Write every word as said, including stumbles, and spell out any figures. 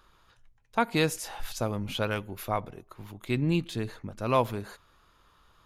Tak jest w całym szeregu fabryk włókienniczych, metalowych.